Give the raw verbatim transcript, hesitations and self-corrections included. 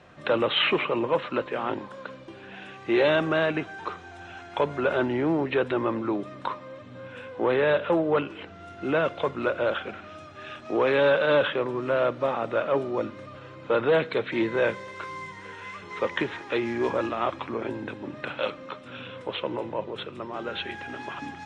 تلصص الغفلة عنك يا مالك قبل أن يوجد مملوك، ويا أول لا قبل آخر، ويا آخر لا بعد أول، فذاك في ذاك، فقف أيها العقل عند منتهاك. وصلى الله وسلم على سيدنا محمد.